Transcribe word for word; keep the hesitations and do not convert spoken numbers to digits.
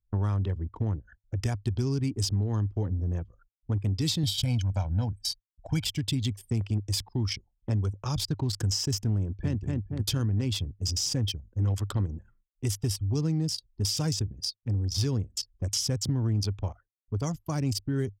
around every corner. Adaptability is more important than ever. When conditions change without notice, quick strategic thinking is crucial. And with obstacles consistently impending, determination is essential in overcoming them. It's this willingness, decisiveness, and resilience that sets Marines apart. With our fighting spirit,